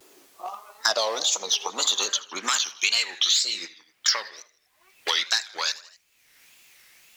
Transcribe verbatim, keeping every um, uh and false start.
Had our instruments permitted it, we might have been able to see trouble way back when.